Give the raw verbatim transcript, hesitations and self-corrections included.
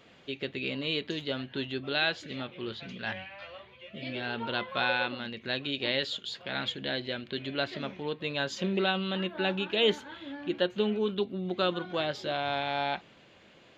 ketika ini yaitu jam tujuh belas lima puluh sembilan. Tinggal berapa menit lagi guys? Sekarang sudah jam tujuh belas lima puluh, tinggal sembilan menit lagi guys. Kita tunggu untuk buka berpuasa.